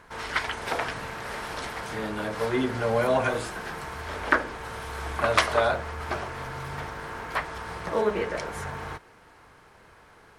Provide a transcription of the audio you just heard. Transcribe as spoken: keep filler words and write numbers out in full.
And I believe Noel has has that. Olivia does.